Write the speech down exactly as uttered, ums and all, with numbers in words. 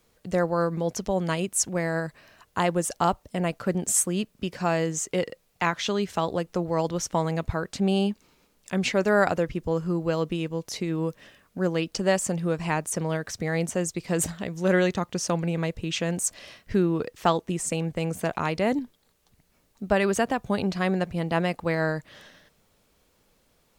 There were multiple nights where I was up and I couldn't sleep because it actually felt like the world was falling apart to me. I'm sure there are other people who will be able to relate to this and who have had similar experiences, because I've literally talked to so many of my patients who felt these same things that I did. But it was at that point in time in the pandemic where